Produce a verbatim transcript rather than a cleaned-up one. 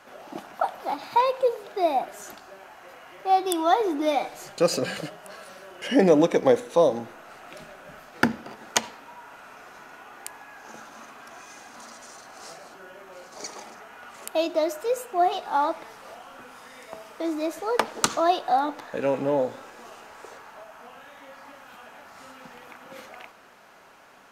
What the heck is this? Daddy, what is this? Just a, trying to look at my thumb. Hey, does this light up? Does this look light up? I don't know.